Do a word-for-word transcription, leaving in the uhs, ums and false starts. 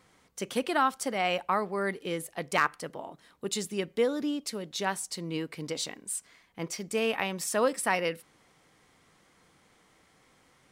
To kick it off today, our word is adaptable, which is the ability to adjust to new conditions. And today I am so excited